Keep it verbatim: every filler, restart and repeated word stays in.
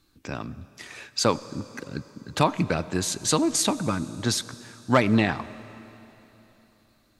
Um, so, uh, talking about this, so let's talk about just right now.